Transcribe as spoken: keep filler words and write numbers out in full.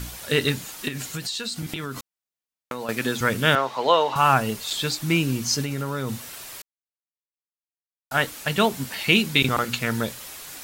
if if it's just me recording like it is right now, hello, hi, it's just me sitting in a room. I I don't hate being on camera.